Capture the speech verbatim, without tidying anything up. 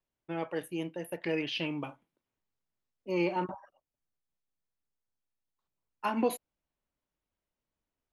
nueva presidenta esta Claudia Sheinbaum. Eh, ambos, ambos